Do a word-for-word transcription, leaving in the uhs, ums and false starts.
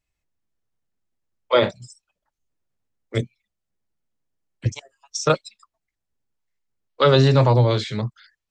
Ouais, mais ça, ouais, vas-y, non, pardon, excuse-moi.